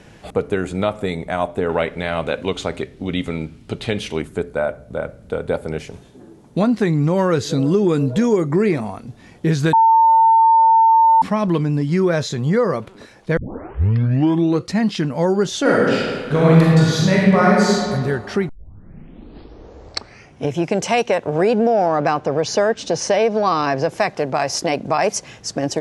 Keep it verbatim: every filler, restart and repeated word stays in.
But there's nothing out there right now that looks like it would even potentially fit that, that uh, definition. One thing Norris and Lewin do agree on is that problem in the U S and Europe, there's little attention or research going into snake bites and their treatment. If you can take it, read more about the research to save lives affected by snake bites. Spencer